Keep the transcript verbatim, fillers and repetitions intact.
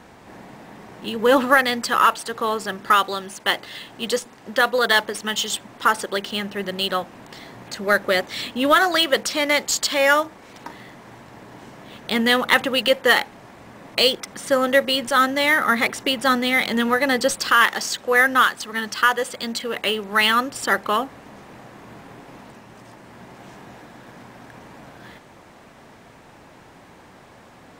You will run into obstacles and problems, but you just double it up as much as you possibly can through the needle to work with. You want to leave a ten inch tail, and then after we get the eight cylinder beads on there, or hex beads on there, and then we're going to just tie a square knot. So we're going to tie this into a round circle.